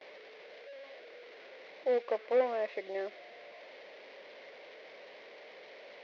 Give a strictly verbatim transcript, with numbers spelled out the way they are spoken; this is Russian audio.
okko полная фигня